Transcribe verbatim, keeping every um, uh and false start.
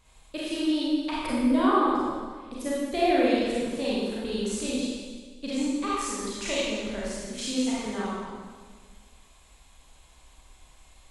If you mean economical, it's a very different thing from being stingy. It is an excellent trait in a person if she is economical.